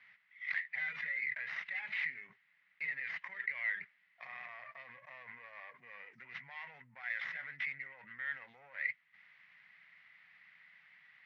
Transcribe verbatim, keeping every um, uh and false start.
has a, a statue in its courtyard uh, of, of uh, uh, that was modeled by a seventeen-year-old Myrna Loy.